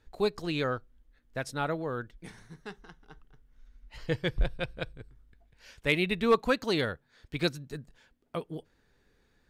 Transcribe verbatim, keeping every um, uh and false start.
quicklier. That's not a word. They need to do it quicklier because uh,